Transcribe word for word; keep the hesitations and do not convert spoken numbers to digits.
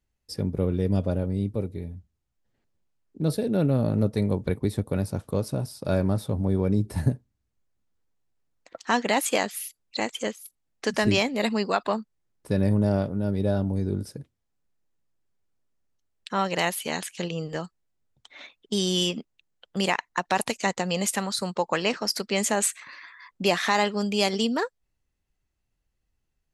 sea un problema para mí porque, no sé, no, no, no tengo prejuicios con esas cosas. Además, sos muy bonita. Ah, gracias, gracias. Tú Sí, también, eres muy guapo. tenés una, una mirada muy dulce. Oh, gracias, qué lindo. Y mira, aparte que también estamos un poco lejos, ¿tú piensas viajar algún día a Lima?